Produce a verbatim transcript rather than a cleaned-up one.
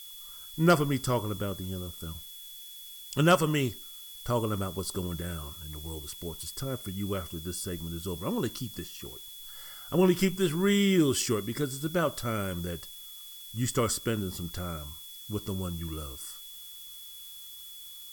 Enough of me talking about the N F L. Enough of me talking about what's going down in the world of sports. It's time for you after this segment is over. I'm going to keep this short. I'm going to keep this real short because it's about time that you start spending some time with the one you love.